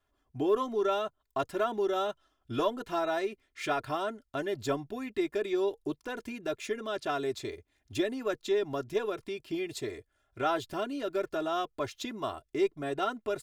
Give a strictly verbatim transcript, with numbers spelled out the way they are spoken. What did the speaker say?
બોરોમુરા, અથરામુરા, લોંગથારાઈ, શાખાન અને જમ્પુઈ ટેકરીઓ ઉત્તરથી દક્ષિણમાં ચાલે છે, જેની વચ્ચે મધ્યવર્તી ખીણ છે, રાજધાની અગરતલા પશ્ચિમમાં એક મેદાન પર